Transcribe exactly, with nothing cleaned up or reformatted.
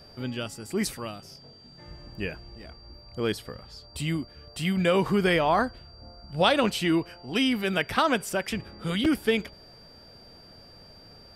of Injustice, at least for us. Yeah. Yeah. At least for us. Do you do you know who they are? Why don't you leave in the comments section who you think